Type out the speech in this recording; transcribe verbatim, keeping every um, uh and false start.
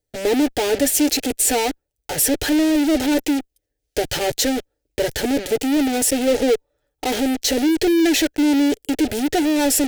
मम पादस्य चिकित्सा असफला इव भाति, तथा च प्रथमद्वितीयमासयोः अहं चलितुं न शक्नोमि इति भीतः आसम्।